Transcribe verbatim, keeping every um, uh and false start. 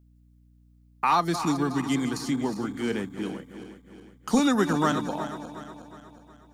Obviously, we're beginning to see what we're good at doing. Clearly, we can run the ball.